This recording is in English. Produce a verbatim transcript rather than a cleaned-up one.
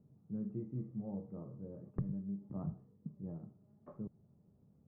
You know, J C is more about the academic part. Yeah. So